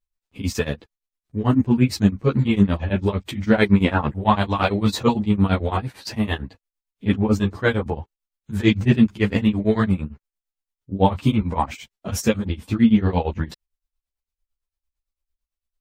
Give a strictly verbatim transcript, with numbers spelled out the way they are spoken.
he said. One policeman put me in a headlock to drag me out while I was holding my wife's hand. It was incredible. They didn't give any warning. Joaquin Bosch, a seventy-three-year-old